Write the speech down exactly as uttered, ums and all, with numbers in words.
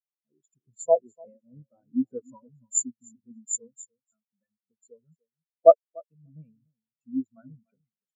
I wish to consult your family by etherphone and seeking a hidden source of the benefits of them, but, but in the main, to use my own judgment,